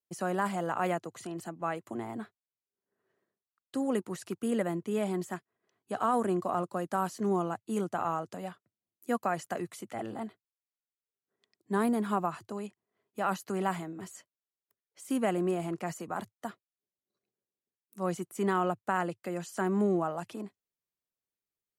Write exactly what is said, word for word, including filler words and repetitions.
soi lähellä ajatuksiinsa vaipuneena. Tuuli puski pilven tiehensä ja aurinko alkoi taas nuolla ilta-aaltoja, jokaista yksitellen. Nainen havahtui ja astui lähemmäs. Siveli miehen käsivartta. Voisit sinä olla päällikkö jossain muuallakin.